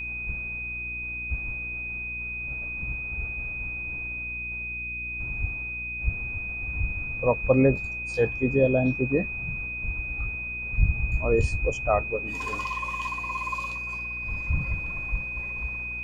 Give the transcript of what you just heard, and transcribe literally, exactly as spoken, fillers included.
Properly set कीजिए, align कीजिए और इसको स्टार्ट कर दीजिए।